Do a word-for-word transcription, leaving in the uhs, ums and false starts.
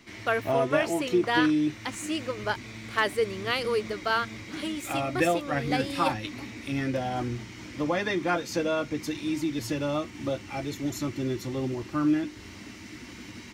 ꯄꯔꯐꯣꯔꯃꯔꯁꯤꯡꯗ ꯑꯁꯤꯒꯨꯝꯕ ꯊꯥꯖꯅꯤꯡꯉꯥꯏ ꯑꯣꯏꯗꯕ ꯍꯩꯁꯤꯡꯕꯁꯤꯡ ꯂꯩ. And um, the way they've got it set up, it's easy to set up, but I just want something that's a little more permanent.